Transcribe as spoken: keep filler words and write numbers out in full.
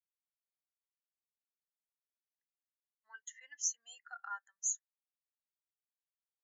мультфильм семейка адамс